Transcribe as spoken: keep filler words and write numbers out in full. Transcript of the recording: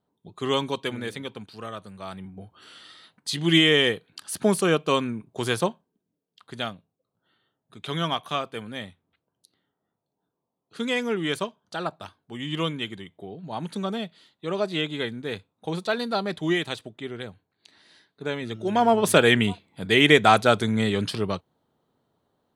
뭐 그런 것 때문에 음. 생겼던 불화라든가 아니면 뭐 지브리의 스폰서였던 곳에서 그냥 그 경영 악화 때문에 흥행을 위해서 잘랐다. 뭐 이런 얘기도 있고 뭐 아무튼간에 여러 가지 얘기가 있는데 거기서 잘린 다음에 도예에 다시 복귀를 해요. 그다음에 이제 꼬마 마법사 레미, 내일의 나자 등의 연출을 받.